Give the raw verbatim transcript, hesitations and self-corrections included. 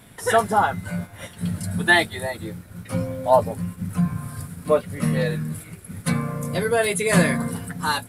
Sometime. But thank you, thank you. Awesome. Much appreciated. Everybody together. Happy.